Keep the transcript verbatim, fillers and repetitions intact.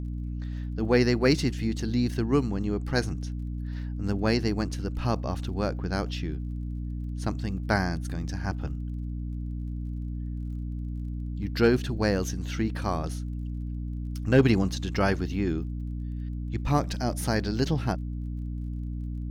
The way they waited for you to leave the room when you were present, and the way they went to the pub after work without you. Something bad's going to happen. You drove to Wales in three cars. Nobody wanted to drive with you. You parked outside a little hut